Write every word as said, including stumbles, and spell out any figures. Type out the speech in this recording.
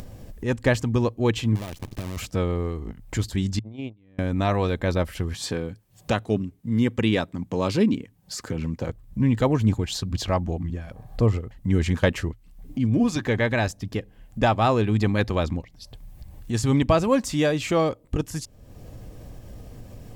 И это, конечно, было очень важно, потому что чувство единения народа, оказавшегося в таком неприятном положении, скажем так, ну, никому же не хочется быть рабом, я тоже не очень хочу. И музыка как раз-таки давала людям эту возможность. Если вы мне позволите, я еще процитирую